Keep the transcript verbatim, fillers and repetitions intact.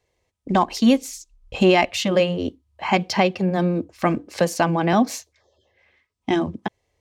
not his. He actually had taken them from for someone else. Now,